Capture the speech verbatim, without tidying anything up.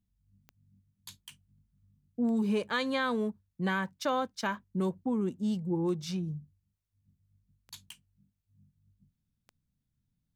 Uhie anyanwụ na-acha ọcha n'okpuru ígwé ojii.